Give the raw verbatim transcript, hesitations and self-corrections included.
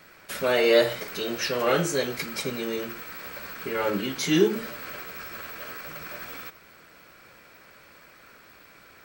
my uh, game show runs that I'm continuing here on YouTube.